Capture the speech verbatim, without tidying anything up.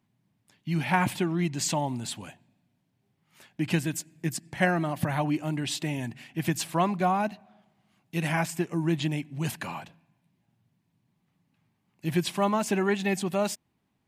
You have to read the psalm this way because it's it's paramount for how we understand. If it's from God, it has to originate with God. If it's from us, it originates with us.